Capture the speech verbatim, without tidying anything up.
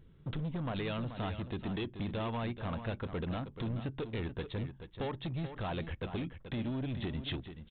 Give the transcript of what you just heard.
ആധുനിക മലയാള സാഹിത്യത്തിന്റെ പിതാവായി കണക്കാക്കപ്പെടുന്ന തുഞ്ചത്ത് എഴുത്തച്ഛൻ പോർച്ചുഗീസ് കാലഘട്ടത്തിൽ തിരൂരിൽ ജനിച്ചു.